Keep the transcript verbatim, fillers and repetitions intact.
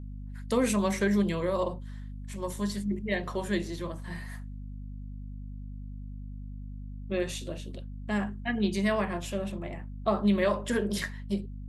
都是什么水煮牛肉、什么夫妻肺片、口水鸡这种菜。对，是的，是的。那那你今天晚上吃了什么呀？哦，你没有，就是你你